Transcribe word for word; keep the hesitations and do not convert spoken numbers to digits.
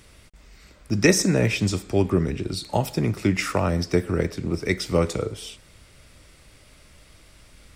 The destinations of pilgrimages often include shrines decorated with ex votos.